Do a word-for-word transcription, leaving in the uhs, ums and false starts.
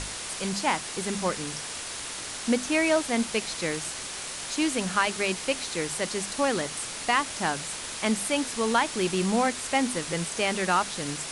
in check is important. Materials and fixtures. Choosing high-grade fixtures such as toilets, bathtubs, and sinks will likely be more expensive than standard options.